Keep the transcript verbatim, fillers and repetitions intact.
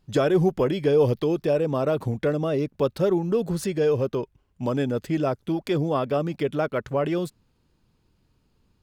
જ્યારે હું પડી ગયો હતો ત્યારે મારા ઘૂંટણમાં એક પથ્થર ઊંડો ઘુસી ગયો હતો. મને નથી લાગતું કે હું આગામી કેટલાક અઠવાડિયાઓ